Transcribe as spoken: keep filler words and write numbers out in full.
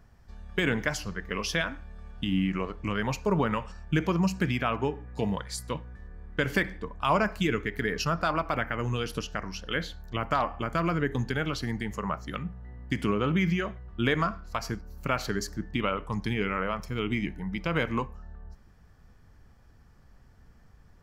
Pero en caso de que lo sean, y lo, lo demos por bueno, le podemos pedir algo como esto. Perfecto, ahora quiero que crees una tabla para cada uno de estos carruseles. La, tab la tabla debe contener la siguiente información: título del vídeo, lema, fase, frase descriptiva del contenido y relevancia del vídeo que invita a verlo,